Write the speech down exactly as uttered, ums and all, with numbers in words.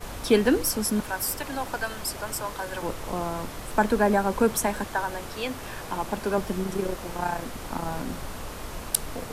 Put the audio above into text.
келдім, сосын француз тілін оқыдым, содан соң қазір Португалияға көп саяхаттағаннан кейін Португал тілінде оқуға